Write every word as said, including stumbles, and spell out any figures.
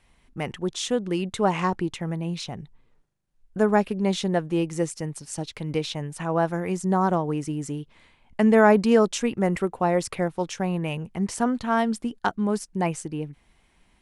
which should lead to a happy termination. The recognition of the existence of such conditions, however, is not always easy, and their ideal treatment requires careful training and sometimes the utmost nicety of